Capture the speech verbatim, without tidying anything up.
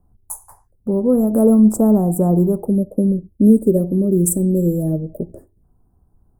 Bw'oba oyagala omukyala azaalire kumukumu, nyiikira kumuliisa mmere ya bukupa.